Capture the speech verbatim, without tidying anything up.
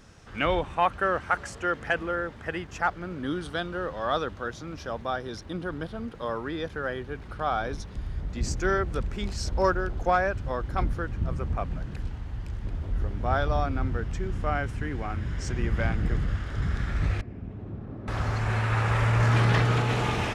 No hawker, huckster, peddler, petty chapman, news vendor, or other person shall by his intermittent or reiterated cries disturb the peace, order, quiet, or comfort of the public. From bylaw number two five three one, City of Vancouver.